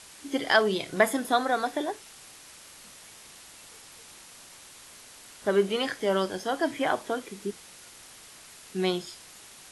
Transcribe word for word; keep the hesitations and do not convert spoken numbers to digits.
كتير قوي يعني. باسم سمرة مثلا. طب اديني اختيارات، اصل هو كان فيه ابطال كتير. ماشي